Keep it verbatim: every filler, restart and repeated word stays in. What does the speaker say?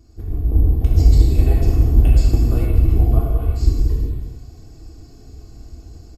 Seems to be an excellent, excellent play for fullback race.